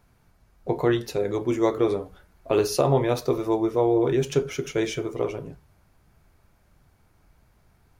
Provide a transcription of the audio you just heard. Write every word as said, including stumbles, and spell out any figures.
"Okolica jego budziła grozę, ale samo miasto wywoływało jeszcze przykrzejsze wrażenie."